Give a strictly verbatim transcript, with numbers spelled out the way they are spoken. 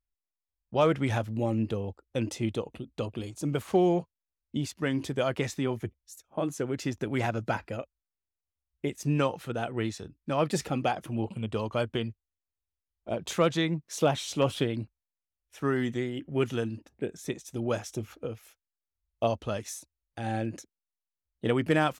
Why would we have one dog and two dog, dog leads? And before you spring to the, I guess the obvious answer, which is that we have a backup, it's not for that reason. Now, I've just come back from walking the dog. I've been uh, trudging slash sloshing through the woodland that sits to the west of, of our place. And, you know, we've been out